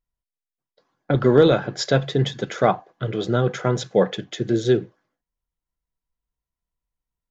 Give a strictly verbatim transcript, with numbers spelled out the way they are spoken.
A gorilla had stepped into the trap and was now transported to the zoo.